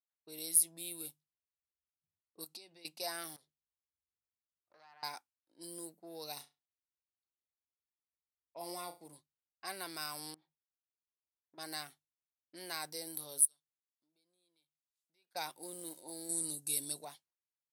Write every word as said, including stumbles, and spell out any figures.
were ezigbo iwe. Oke bekee ahụ ghara nnukwu ụgha. Ọnwa kwuru, ana m anwụ mana m na-adị ndụ ọzọ mgbe niile dịka unu onwe unu ga-emekwa.